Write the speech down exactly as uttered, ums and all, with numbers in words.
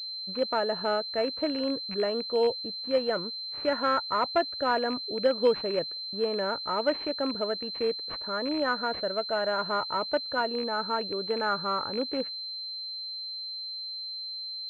राज्यपालः कैथलीन् Blanco इत्ययं ह्यः आपत्कालम् उदघोषयत्, येन आवश्यकं भवति चेत् स्थानीयाः सर्वकाराः आपत्कालीनाः योजनाः अनुतिष्ठ